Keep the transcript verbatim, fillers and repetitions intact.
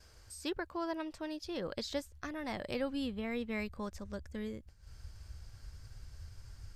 super cool that I'm twenty-two. It's just, I don't know, it'll be very, very cool to look through